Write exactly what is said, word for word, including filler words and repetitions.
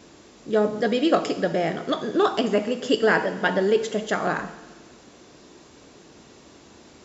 Your the baby got kick the bear or not? Not not exactly kick lah but the leg stretch out lah.